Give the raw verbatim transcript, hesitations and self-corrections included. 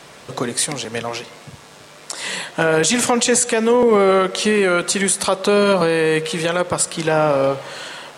collection, j'ai mélangé. Euh, Gilles Francescano, euh, qui est euh, illustrateur et qui vient là parce qu'il a euh,